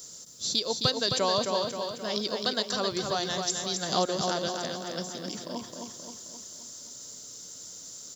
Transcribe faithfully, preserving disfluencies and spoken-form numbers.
He opened the drawer, like he opened the cupboard before, and I've seen like all those others that I've never seen before.